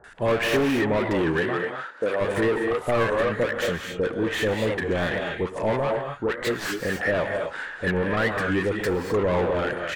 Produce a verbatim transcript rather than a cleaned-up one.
I assure you, my dear reader, that I feel a thorough conviction that we shall meet again, with honour, riches, and health, and remain together till a good old age.